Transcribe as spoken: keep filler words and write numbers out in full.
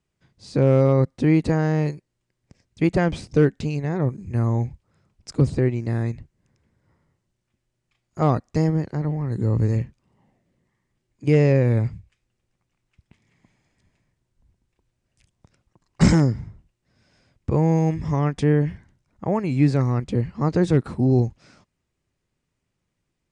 So three times three times thirteen. I don't know. Let's go thirty-nine. Oh, damn it. I don't want to go over there. Yeah. Boom. Haunter. I want to use a Haunter. Haunters are cool.